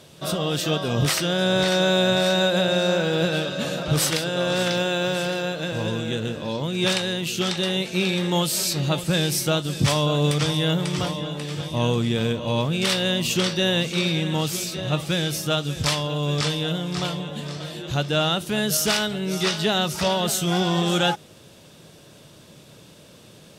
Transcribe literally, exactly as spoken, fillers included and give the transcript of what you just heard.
Så شد حسین حسین آیه آیه شده این مصحف صد پاره من آیه آیه شده این مصحف صد پاره من هدف سنگ جفا صورت